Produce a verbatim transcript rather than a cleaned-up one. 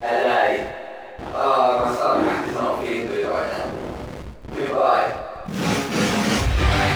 L A. Oh, my son is not feeling good right now. Goodbye.